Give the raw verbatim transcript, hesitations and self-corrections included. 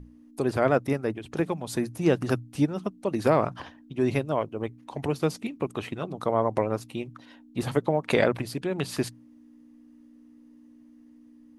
actualizaba la tienda y yo esperé como seis días y esa tienda no se actualizaba. Y yo dije, no, yo me compro esta skin porque si no, nunca me voy a comprar una skin. Y esa fue como que al principio de mis